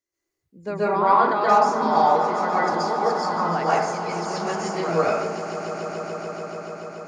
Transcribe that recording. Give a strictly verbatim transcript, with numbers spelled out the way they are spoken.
The Ron Dawson Hall is part of the sports complex in Swindon Road.